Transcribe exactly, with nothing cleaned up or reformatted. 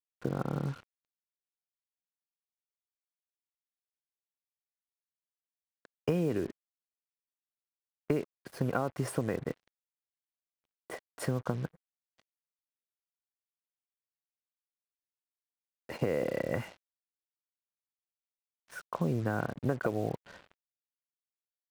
な。エール。え、普通にアーティスト名で。全然わかんない。へえ。すごいな。なんかもう、